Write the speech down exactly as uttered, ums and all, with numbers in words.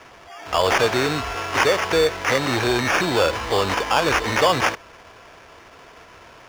Außerdem Säfte, Handyhüllen, Schuhe und alles umsonst.